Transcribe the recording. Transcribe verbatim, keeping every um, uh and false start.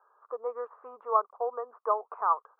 The niggers feed you on Pullmans don't count.